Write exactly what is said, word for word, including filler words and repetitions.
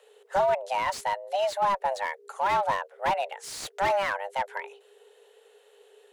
Who would guess that these weapons are coiled up, ready to spring out at their prey?